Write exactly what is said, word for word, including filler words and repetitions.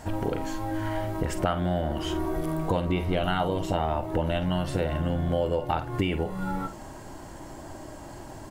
pues estamos condicionados a ponernos en un modo activo